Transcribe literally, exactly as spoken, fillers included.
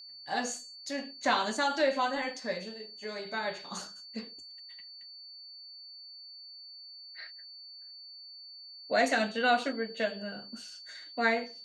呃，就长得像对方，但是腿是只有一半儿长。我还想知道是不是真的，我还